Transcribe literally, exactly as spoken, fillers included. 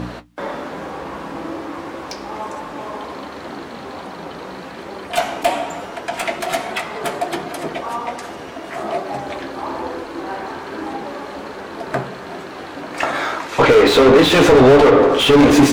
Okay, so this is for the water. So it's